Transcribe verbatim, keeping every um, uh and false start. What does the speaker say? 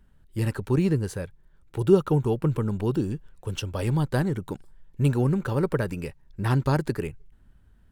எனக்கு புரியுதுங்க சார். புது அக்கவுண்ட் ஓபன் பண்ணும்போது கொஞ்சம் பயமாத்தான் இருக்கும். நீங்க ஒன்னும் கவலப்படாதீங்க, நான் பார்த்துக்கறேன்.